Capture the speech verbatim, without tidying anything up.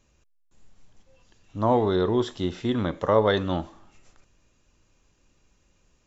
новые русские фильмы про войну